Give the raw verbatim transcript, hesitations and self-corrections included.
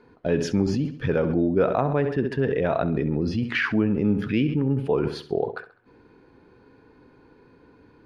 Als Musikpädagoge arbeitete er an den Musikschulen in Vreden und Wolfsburg.